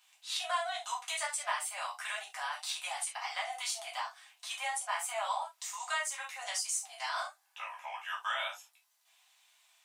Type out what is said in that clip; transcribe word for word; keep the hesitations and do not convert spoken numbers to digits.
희망을 높게 잡지 마세요. 그러니까 기대하지 말라는 뜻입니다. 기대하지 마세요. 두 가지로 표현할 수 있습니다. Don't hold your breath.